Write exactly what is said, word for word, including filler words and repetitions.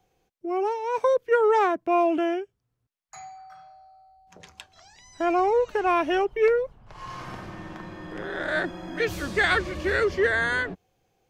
Well, I hope you're right, Baldy. Hello, can I help you? Uh, Mister Constitution?